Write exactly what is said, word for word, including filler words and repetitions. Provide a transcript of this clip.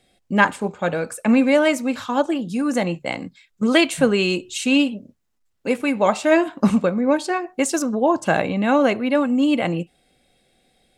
natural products, and we realized we hardly use anything. Literally, she, if we wash her, when we wash her, it's just water, you know, like we don't need any.